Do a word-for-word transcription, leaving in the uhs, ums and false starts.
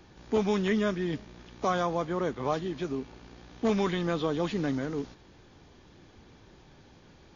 ပုံပုံငြိမ်းချမ်းပြီးတာယာဝါပြောတဲ့ကဘာကြီးဖြစ်သူပုံမူလင်းများစွာရောက်ရှိနိုင်မယ်လို့